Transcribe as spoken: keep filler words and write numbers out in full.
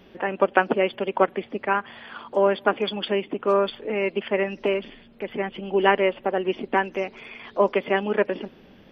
importancia histórico-artística o espacios museísticos eh, diferentes que sean singulares para el visitante o que sean muy representativos